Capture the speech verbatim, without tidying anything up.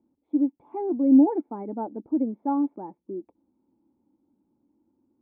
She was terribly mortified about the pudding sauce last week.